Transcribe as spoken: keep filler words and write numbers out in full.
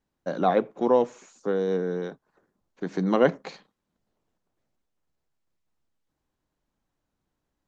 لعيب كرة في في في دماغك.